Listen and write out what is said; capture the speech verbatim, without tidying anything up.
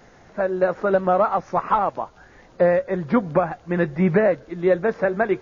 فلما رأى الصحابة الجبة من الديباج اللي يلبسها الملك